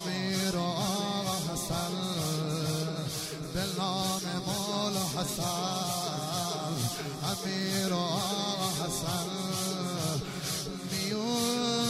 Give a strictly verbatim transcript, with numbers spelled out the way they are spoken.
امیر و آقا حسن دلنام مولا حسن امیر و آقا حسن